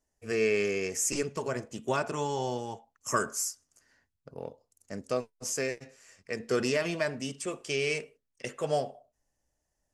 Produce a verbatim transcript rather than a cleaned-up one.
de ciento cuarenta y cuatro Hz. ¿No? Entonces, en teoría a mí me han dicho que es como